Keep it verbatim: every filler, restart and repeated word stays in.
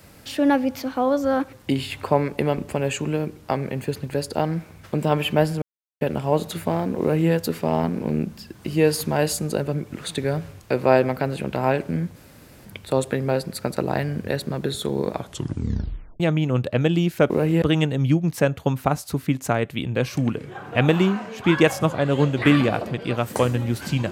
Schöner wie zu Hause. Ich komme immer von der Schule in Fürstenried-West an und da habe ich meistens nach Hause zu fahren oder hierher zu fahren und hier ist meistens einfach lustiger, weil man kann sich unterhalten. Zu Hause bin ich meistens ganz allein, erstmal bis so achtzehn Uhr. Benjamin und Emily verbringen im Jugendzentrum fast so viel Zeit wie in der Schule. Emily spielt jetzt noch eine Runde Billard mit ihrer Freundin Justina.